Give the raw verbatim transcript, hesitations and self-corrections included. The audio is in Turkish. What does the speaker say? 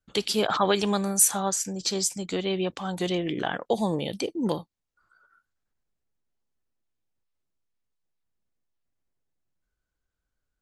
Buradaki havalimanının sahasının içerisinde görev yapan görevliler olmuyor değil mi bu?